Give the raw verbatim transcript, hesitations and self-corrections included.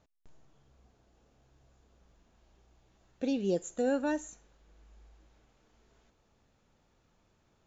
приветствую вас